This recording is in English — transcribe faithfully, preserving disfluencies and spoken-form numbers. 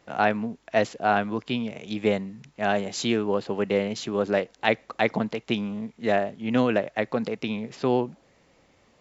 I'm as I'm working at event, uh she was over there and she was like eye eye contacting, yeah, you know, like eye contacting. So